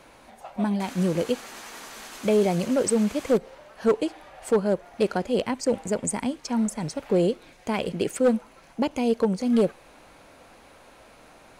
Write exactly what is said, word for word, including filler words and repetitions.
mang lại nhiều lợi ích. Đây là những nội dung thiết thực, hữu ích, phù hợp để có thể áp dụng rộng rãi trong sản xuất quế tại địa phương, bắt tay cùng doanh nghiệp